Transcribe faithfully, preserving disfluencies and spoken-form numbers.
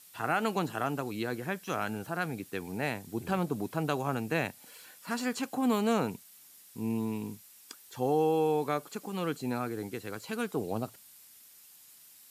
잘하는 건 잘한다고 이야기할 줄 아는 사람이기 때문에 못하면 또 못한다고 하는데 사실 책 코너는 음, 저가 책 코너를 진행하게 된 게 제가 책을 좀 워낙